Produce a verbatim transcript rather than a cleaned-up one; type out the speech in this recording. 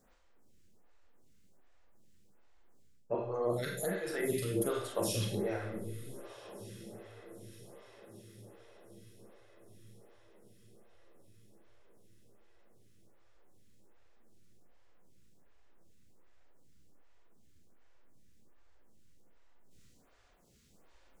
طب أكل زي إيه طيب تقدر ترشحه لي يعني؟